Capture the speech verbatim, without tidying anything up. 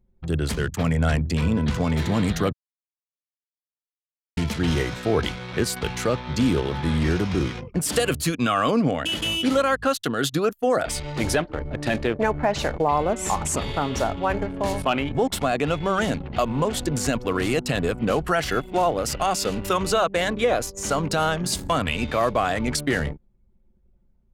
It is their twenty nineteen and twenty twenty truck thirty-eight forty. It's the truck deal of the year to boot. Instead of tooting our own horn, we let our customers do it for us. Exemplary, attentive, no pressure, flawless, awesome, thumbs up, wonderful, funny. Volkswagen of Marin, a most exemplary, attentive, no pressure, flawless, awesome, thumbs up, and yes, sometimes funny car buying experience.